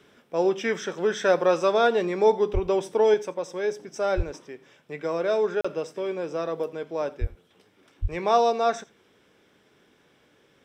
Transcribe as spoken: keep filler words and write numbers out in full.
получивших высшее образование, не могут трудоустроиться по своей специальности, не говоря уже о достойной заработной плате. Немало наших